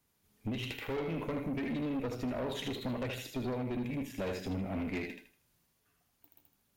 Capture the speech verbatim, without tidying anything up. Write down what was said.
Nicht folgen konnten wir Ihnen, was den Ausschluss von rechtsbesorgenden Dienstleistungen angeht.